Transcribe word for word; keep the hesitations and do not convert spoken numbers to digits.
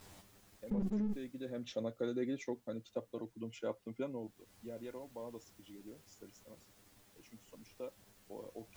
Hem Atatürk'le ilgili hem Çanakkale'yle ilgili çok hani kitaplar okudum, şey yaptım falan oldu. Yer yer ama bana da sıkıcı geliyor ister istemez. E çünkü sonuçta o, o